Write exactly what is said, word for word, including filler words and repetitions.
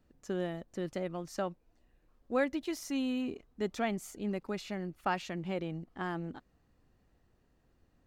to the to the table. So, where did you see the trends in the Christian fashion heading? Um,